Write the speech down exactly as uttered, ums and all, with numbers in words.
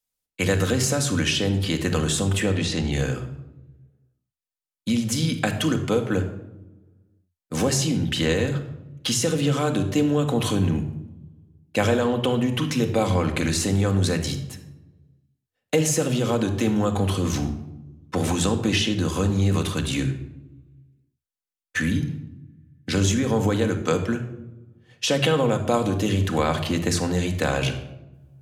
et la dressa sous le chêne qui était dans le sanctuaire du Seigneur. Il dit à tout le peuple, « Voici une pierre qui servira de témoin contre nous, car elle a entendu toutes les paroles que le Seigneur nous a dites. Elle servira de témoin contre vous, pour vous empêcher de renier votre Dieu. » Puis, Josué renvoya le peuple, chacun dans la part de territoire qui était son héritage.